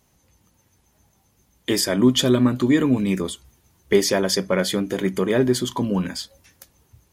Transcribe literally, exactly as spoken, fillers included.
Esa lucha la mantuvieron unidos, pese a la separación territorial de sus comunas.